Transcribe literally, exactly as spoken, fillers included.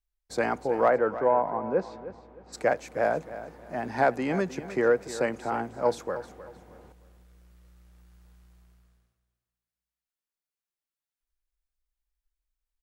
example, write or draw on this sketch pad and have the image appear at the same time elsewhere.